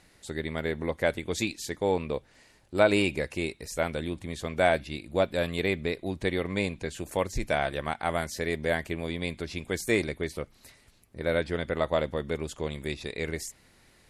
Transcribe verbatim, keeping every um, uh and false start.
che rimanere bloccati così. Secondo la Lega, che stando agli ultimi sondaggi guadagnerebbe ulteriormente su Forza Italia, ma avanzerebbe anche il Movimento cinque Stelle. Questa è la ragione per la quale poi Berlusconi invece è restato.